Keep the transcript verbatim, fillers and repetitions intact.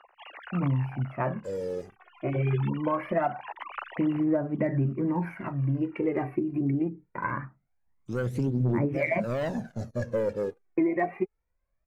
Como assim, sabe? É, É, mostra coisas da vida dele. Eu não sabia que ele era filho de militar. já é filho de Mas militar? é, É? ele era filho